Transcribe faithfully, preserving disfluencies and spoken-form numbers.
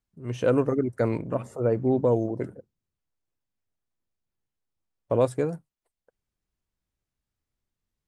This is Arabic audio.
مش قالوا الراجل كان راح في غيبوبة ورجع؟ خلاص كده.